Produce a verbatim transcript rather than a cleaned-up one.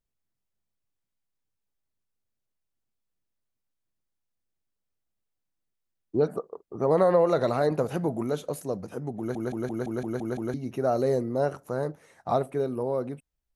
يا ط- طب انا انا اقول لك على حاجه. انت بتحب الجلاش اصلا؟ بتحب الجلاش؟ جلاش جلاش جلاش جلاش جلاش جلاش يجي كده عليا دماغ، فاهم؟ عارف كده اللي هو اجيب